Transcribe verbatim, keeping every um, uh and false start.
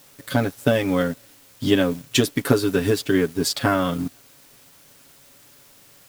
the kind of thing where, you know, just because of the history of this town,